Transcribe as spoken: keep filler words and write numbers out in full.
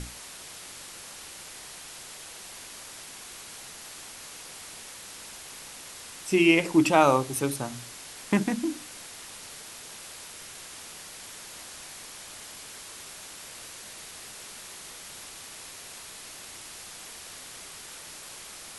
Sí, he escuchado que se usan.